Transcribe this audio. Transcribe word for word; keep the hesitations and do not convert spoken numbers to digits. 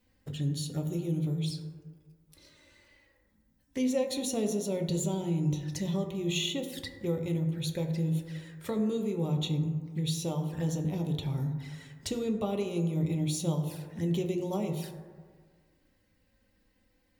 of the universe. These exercises are designed to help you shift your inner perspective from movie watching yourself as an avatar to embodying your inner self and giving life